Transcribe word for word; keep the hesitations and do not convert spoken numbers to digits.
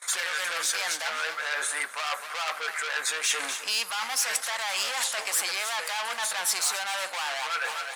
quiero que lo entiendan. Y vamos a estar ahí hasta que se lleve a cabo una transición adecuada.